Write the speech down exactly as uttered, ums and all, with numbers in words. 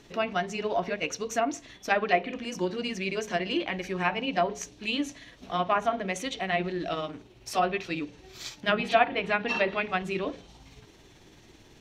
zero point one zero of your textbook sums. So I would like you to please go through these videos thoroughly, and if you have any doubts, please uh, pass on the message and I will um, solve it for you. Now we start with example twelve point one zero.